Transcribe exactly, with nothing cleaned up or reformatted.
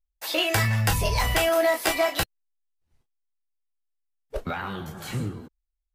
China, se la figura suya. Round two.